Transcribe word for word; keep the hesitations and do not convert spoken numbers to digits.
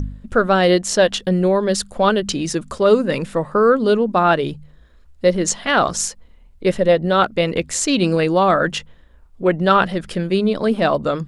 provided such enormous quantities of clothing for her little body that his house, if it had not been exceedingly large, would not have conveniently held them.